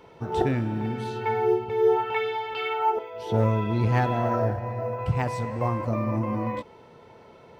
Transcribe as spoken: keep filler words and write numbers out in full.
tunes. So we had our Casablanca moment.